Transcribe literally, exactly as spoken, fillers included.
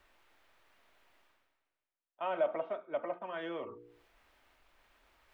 Ah, la plaza, la Plaza Mayor.